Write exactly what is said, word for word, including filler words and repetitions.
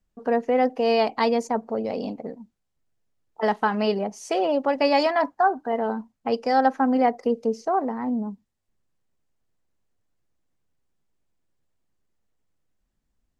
Prefiero que haya ese apoyo ahí entre la, a la familia. Sí, porque ya yo no estoy, pero ahí quedó la familia triste y sola. Ay, no.